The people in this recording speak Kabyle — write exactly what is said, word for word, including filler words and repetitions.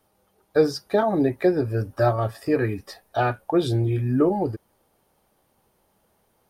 Azekka nekk ad beddeɣ ɣef tiɣilt, aɛekkaz n Yillu deg uxxam.